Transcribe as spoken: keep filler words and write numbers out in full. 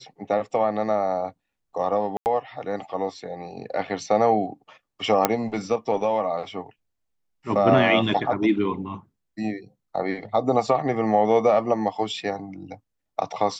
انت عارف طبعا ان انا كهربا باور حاليا خلاص، يعني اخر سنة و- وشهرين بالظبط وادور على شغل. ف... ربنا يعينك يا فحد حبيبي والله. حبيبي حبيبي حد نصحني في الموضوع ده قبل ما اخش يعني ال- اتخصص.